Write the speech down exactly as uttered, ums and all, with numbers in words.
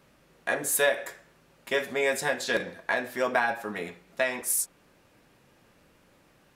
I'm sick. Give me attention and feel bad for me. Thanks.